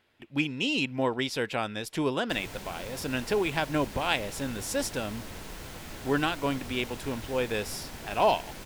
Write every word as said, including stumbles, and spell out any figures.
we need more research on this to eliminate the bias. And until we have no bias in the system, we're not going to be able to employ this at all.